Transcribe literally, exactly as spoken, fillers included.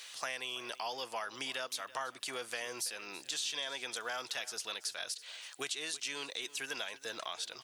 planning all of our meetups, our barbecue events, and just shenanigans around Texas Linux Fest, which is June eighth through the ninth in Austin.